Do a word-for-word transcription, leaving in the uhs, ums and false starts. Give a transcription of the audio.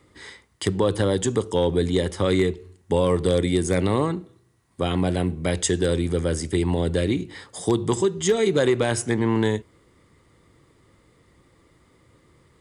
که با توجه به قابلیت‌های بارداری زنان و عملاً بچه داری و وظیفه مادری خود به خود جایی برای بحث نمیمونه.